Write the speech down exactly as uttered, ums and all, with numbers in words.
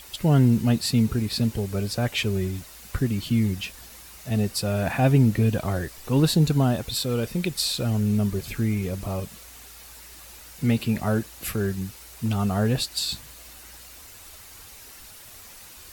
This one might seem pretty simple, but it's actually pretty huge, and it's uh, having good art. Go listen to my episode, I think it's um, number three, about making art for non-artists.